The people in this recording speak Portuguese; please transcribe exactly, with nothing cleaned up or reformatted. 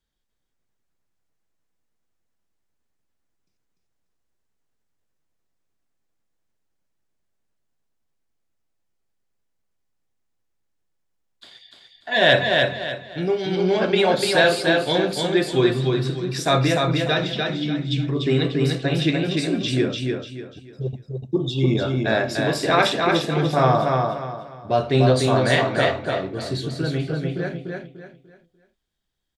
É, não, não é bem ao certo antes ou depois. Você tem que saber a quantidade de, de proteína que você está ingerindo no dia. Por dia. É, se você acha que você não está batendo a sua meta, você suplementa a